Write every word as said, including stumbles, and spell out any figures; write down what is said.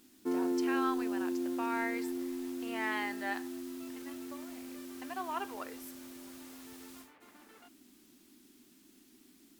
downtown. We went out to the bars, and uh, I met boys. I met a lot of boys.